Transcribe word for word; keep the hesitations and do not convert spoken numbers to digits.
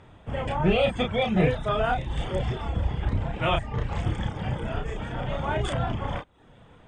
Две секунды. Давай.